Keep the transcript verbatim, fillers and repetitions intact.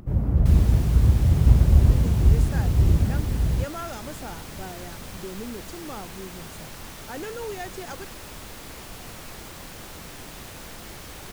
ya sa kenan ya mara masa baya domin ya cimma burinsa. Alunu ya ce abu